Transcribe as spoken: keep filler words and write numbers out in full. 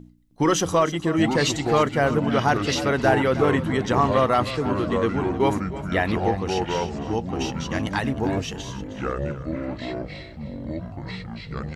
کوروش خارگی که روی کشتی کار کرده بود و هر کشور دریاداری توی جهان را رفته بود و دیده بود گفت یعنی بکشش بکشش یعنی علی بکشش یعنی بکشش بکشش یعنی